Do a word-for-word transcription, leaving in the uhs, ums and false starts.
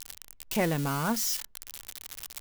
Calamares,